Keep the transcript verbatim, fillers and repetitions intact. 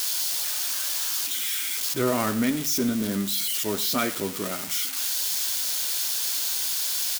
There are many synonyms for cyclograph.